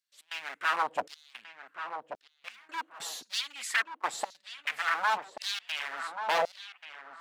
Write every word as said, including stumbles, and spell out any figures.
ninety-seven percent of the remote areas are